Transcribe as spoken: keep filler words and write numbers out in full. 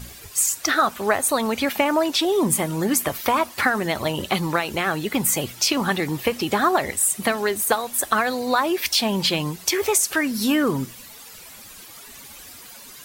Stop wrestling with your family jeans and lose the fat permanently. And right now you can save two hundred fifty dollars. The results are life-changing. Do this for you.